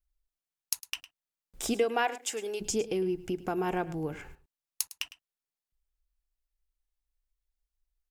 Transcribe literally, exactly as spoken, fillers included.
Kido mar chuny nitie e wi pipa ma rabuor.